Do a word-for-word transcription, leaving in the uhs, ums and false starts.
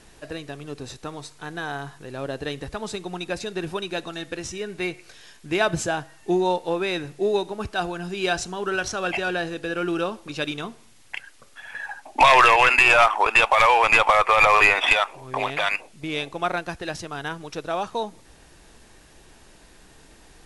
treinta minutos, estamos a nada de la hora treinta. Estamos en comunicación telefónica con el presidente de ABSA, Hugo Obed. Hugo, ¿cómo estás? Buenos días. Mauro Larzábal te habla desde Pedroluro, Villarino. Mauro, buen día. Buen día para vos, buen día para toda la audiencia. Muy ¿Cómo bien. están? Bien, ¿cómo arrancaste la semana? ¿Mucho trabajo?